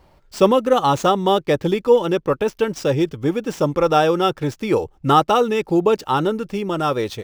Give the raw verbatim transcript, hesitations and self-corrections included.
સમગ્ર આસામમાં કેથલિકો અને પ્રોટેસ્ટન્ટ સહિત વિવિધ સંપ્રદાયોના ખ્રિસ્તીઓ નાતાલને ખૂબ જ આનંદથી મનાવે છે.